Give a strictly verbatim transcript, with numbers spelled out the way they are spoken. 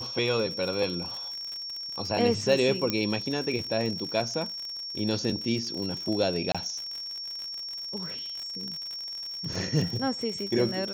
feo de perderlo. O sea, Eso necesario es sí. porque imagínate que estás en tu casa y no sentís una fuga de gas. Uy, sí. No, sí, sí, Creo tener